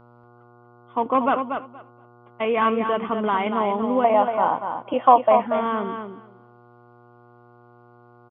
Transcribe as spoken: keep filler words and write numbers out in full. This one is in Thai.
เขาก็แบบพยายามจะทำร้ายน้องด้วยอะค่ะที่เข้าไปห้าม